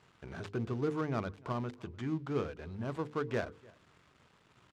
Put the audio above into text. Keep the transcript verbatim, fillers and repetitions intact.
and has been delivering on its promise to do good and never forget.